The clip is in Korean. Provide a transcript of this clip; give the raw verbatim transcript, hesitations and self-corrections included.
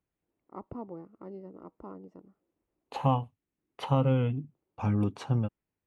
아파 뭐야? 아니잖아. 아파 아니잖아. 차, 차를 발로 차면